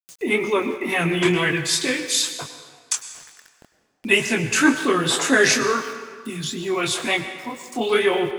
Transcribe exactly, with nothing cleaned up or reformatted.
England and the United States. Nathan Tripler is treasurer. He is a U S Bank portfolio